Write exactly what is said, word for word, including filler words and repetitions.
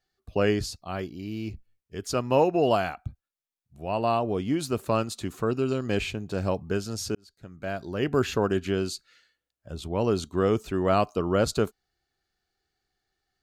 place, that is, it's a mobile app. Voila will use the funds to further their mission to help businesses combat labor shortages as well as grow throughout the rest of